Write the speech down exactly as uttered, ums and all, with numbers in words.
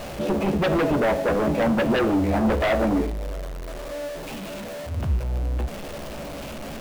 तो किस बदले की बात कर रहे हैं कि हम बदले होंगे, हम बता देंगे।